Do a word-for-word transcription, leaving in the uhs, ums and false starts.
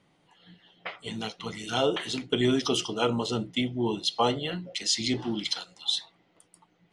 En la actualidad es el periódico escolar más antiguo de España que sigue publicándose.